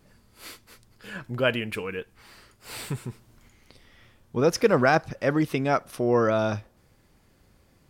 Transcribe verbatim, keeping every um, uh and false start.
I'm glad you enjoyed it. Well, that's going to wrap everything up for uh,